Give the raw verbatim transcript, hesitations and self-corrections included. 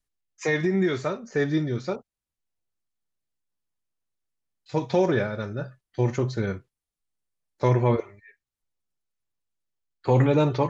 Sevdiğin diyorsan, sevdiğin diyorsan To- Thor ya herhalde. Thor'u çok seviyorum. Thor favorim. Thor neden Thor?